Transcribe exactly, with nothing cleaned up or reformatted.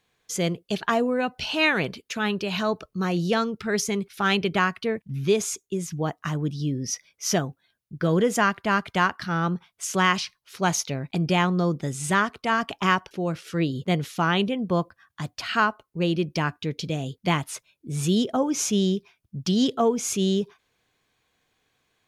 if I were a parent trying to help my young person find a doctor, this is what I would use. So go to ZocDoc.com slash Fluster and download the ZocDoc app for free. Then find and book a top-rated doctor today. That's Z O C D O C